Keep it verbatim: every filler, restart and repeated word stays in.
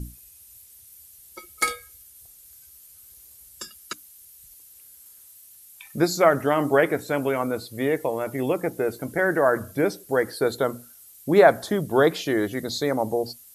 This is our drum brake assembly on this vehicle, and if you look at this, compared to our disc brake system, we have two brake shoes. You can see them on both